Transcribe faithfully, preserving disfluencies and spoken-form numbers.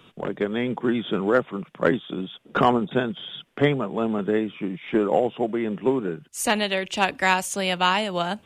like an increase in reference prices, common sense payment limitations should also be included. Senator Chuck Grassley of Iowa